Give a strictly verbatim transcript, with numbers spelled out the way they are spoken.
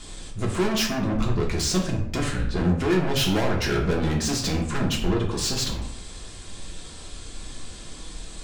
The French Republic is something different and very much larger than the existing French political system.